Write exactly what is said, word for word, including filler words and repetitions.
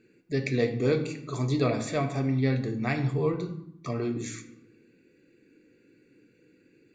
Detlev Buck grandit dans la ferme familiale de Ninehold dans le